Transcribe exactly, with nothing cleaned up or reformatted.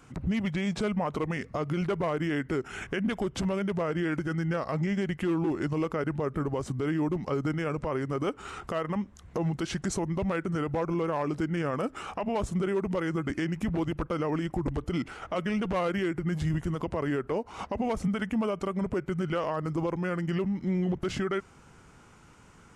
നീ വിജയിച്ചാൽ മാത്രമേ അഖിലിന്റെ ഭാര്യയായിട്ട് എന്റെ കൊച്ചുമകന്റെ ഭാര്യയായിട്ട് ഞാൻ നിന്നെ അംഗീകരിക്കുകയുള്ളൂ എന്നുള്ള കാര്യം പറഞ്ഞിട്ടുണ്ട്. വസുന്ധരയോടും അത് തന്നെയാണ് പറയുന്നത്. കാരണം മുത്തശ്ശിക്ക് സ്വന്തമായിട്ട് നിലപാടുള്ള ഒരാൾ തന്നെയാണ്. അപ്പോൾ വസുന്ധരയോടും പറയുന്നുണ്ട്, എനിക്ക് ബോധ്യപ്പെട്ടല്ല അവൾ ഈ കുടുംബത്തിൽ അഖിലിന്റെ ഭാര്യയായിട്ട് തന്നെ ജീവിക്കുന്നൊക്കെ പറയട്ടോ. അപ്പോൾ വസുന്ധരയ്ക്കും അത് അത്ര അങ്ങനെ പറ്റുന്നില്ല. ആനന്ദവർമ്മയാണെങ്കിലും മുത്തശ്ശിയുടെ